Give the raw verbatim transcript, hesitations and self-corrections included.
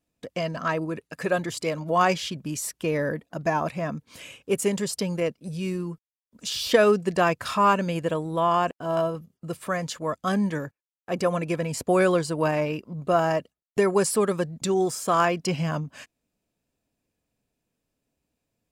and I would could understand why she'd be scared about him. It's interesting that you showed the dichotomy that a lot of the French were under. I don't want to give any spoilers away, but there was sort of a dual side to him.